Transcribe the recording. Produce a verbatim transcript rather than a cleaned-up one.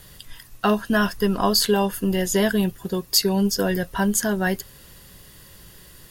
Auch nach dem Auslaufen der Serienproduktion soll der Panzer weiterhin